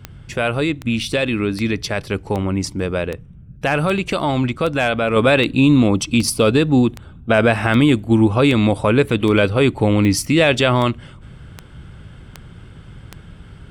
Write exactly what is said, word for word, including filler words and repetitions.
کشورهای بیشتری رو زیر چتر کمونیسم ببره، در حالی که آمریکا در برابر این موج ایستاده بود و به همه گروه‌های مخالف دولت‌های کمونیستی در جهان